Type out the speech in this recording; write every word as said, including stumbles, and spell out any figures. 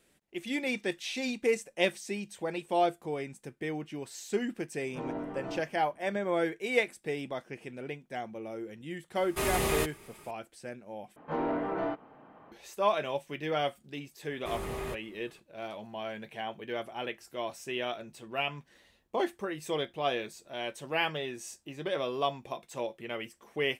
If you need the cheapest F C twenty-five coins to build your super team, then check out M M O E X P by clicking the link down below and use code Jambu for five percent off. Starting off, we do have these two that I've completed uh, on my own account. We do have Alex Garcia and Thuram. Both pretty solid players. Uh, Thuram is he's a bit of a lump up top. You know, he's quick,